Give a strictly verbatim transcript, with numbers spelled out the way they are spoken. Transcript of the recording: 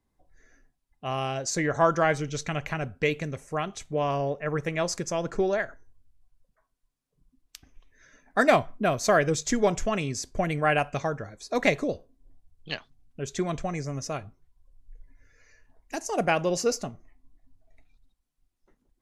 Uh, so your hard drives are just kind of kind of bake in the front while everything else gets all the cool air. Or no, no, sorry. There's two one twenties pointing right at the hard drives. Okay, cool. Yeah. There's two one twenties on the side. That's not a bad little system.